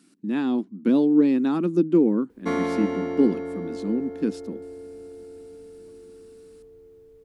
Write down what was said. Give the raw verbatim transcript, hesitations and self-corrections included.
Now, Bell ran out of the door and received a bullet from his own pistol.